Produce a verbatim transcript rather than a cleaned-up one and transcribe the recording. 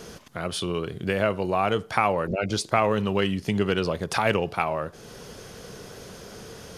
Absolutely. They have a lot of power, not just power in the way you think of it as like a title power.